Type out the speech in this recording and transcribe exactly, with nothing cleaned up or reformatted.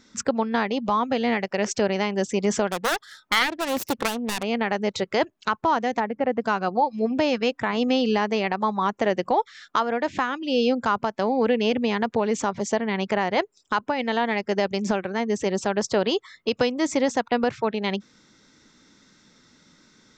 இதுக்கு முன்னாடி பாம்பேல நடக்கிற ஸ்டோரி தான் இந்த சீரிஸோடது. ஆர்கனைஸ்டு கிரைம் நிறைய நடந்துட்டு இருக்கு. அப்போ அதை தடுக்கிறதுக்காகவும் மும்பையவே கிரைமே இல்லாத இடமா மாத்துறதுக்கும் அவரோட ஃபேமிலியையும் காப்பாற்றவும் ஒரு நேர்மையான போலீஸ் ஆஃபீஸர் நினைக்கிறாரு. அப்போ என்னெல்லாம் நடக்குது அப்படின்னு சொல்றது தான் இந்த சீரிஸோட ஸ்டோரி. இப்போ இந்த சீரிஸ் செப்டம்பர் பதினான்கு அன்னைக்கு